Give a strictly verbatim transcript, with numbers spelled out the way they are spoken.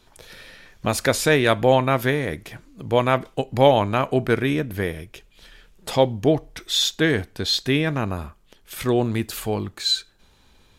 Man ska säga bana väg, bana, bana och bered väg. Ta bort stötestenarna från mitt folks